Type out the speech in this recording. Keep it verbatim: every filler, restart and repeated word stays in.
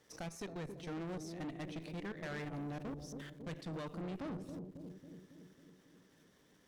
discuss it with journalist and educator Ariane Nettles. I'd like to welcome you both.